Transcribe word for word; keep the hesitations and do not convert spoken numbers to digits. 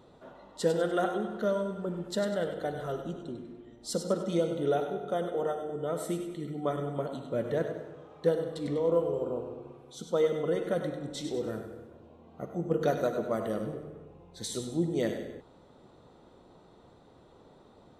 Janganlah engkau mencanangkan hal itu, seperti yang dilakukan orang munafik di rumah-rumah ibadat dan di lorong-lorong, supaya mereka dipuji orang. Aku berkata kepadamu, sesungguhnya